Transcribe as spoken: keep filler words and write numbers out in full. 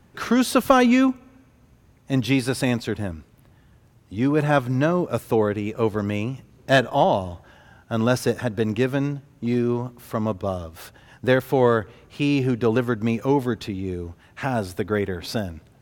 crucify you?" And Jesus answered him, "You would have no authority over me at all unless it had been given you from above. Therefore, he who delivered me over to you has the greater sin."